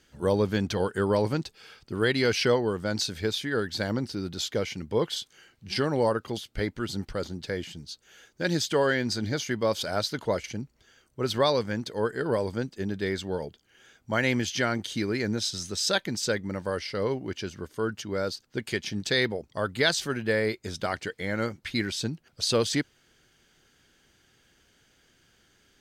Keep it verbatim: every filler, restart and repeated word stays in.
Relevant or irrelevant, the radio show where events of history are examined through the discussion of books, journal articles, papers, and presentations. Then historians and history buffs ask the question, what is relevant or irrelevant in today's world? My name is John Keeley, and this is the second segment of our show, which is referred to as The Kitchen Table. Our guest for today is Doctor Anna Peterson, Associate